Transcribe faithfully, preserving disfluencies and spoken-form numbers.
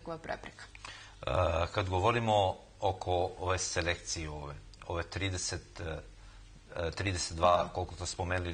koja prepreka? Kad govorimo oko ove selekcije, ove, ove trideset, trideset dva, koliko ste spomenuli,